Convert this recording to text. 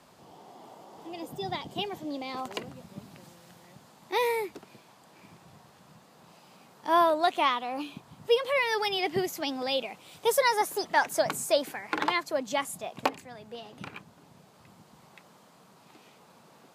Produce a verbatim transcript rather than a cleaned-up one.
I'm gonna steal that camera from you, Mal. Oh, look at her. We can put her in the Winnie the Pooh swing later. This one has a seatbelt, so it's safer. I'm gonna have to adjust it because it's really big.